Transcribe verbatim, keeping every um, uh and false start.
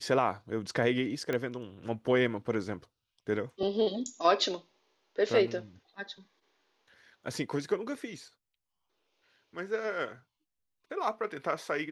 sei lá, eu descarreguei escrevendo um, um poema, por exemplo, entendeu? Uhum, ótimo, perfeito, então, ótimo. Assim, coisa que eu nunca fiz. Mas é, sei lá, pra tentar sair